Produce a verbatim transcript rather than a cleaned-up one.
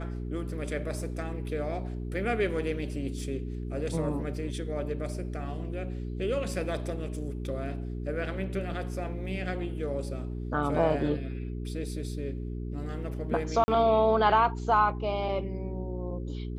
l'ultimo, cioè Basset Town che ho. Prima avevo dei meticci, adesso oh. come ti dicevo ho dei Basset Town e loro si adattano a tutto, eh. È veramente una razza meravigliosa. Ah, cioè, vedi? Sì, sì, sì, non hanno problemi. Ma sono una razza che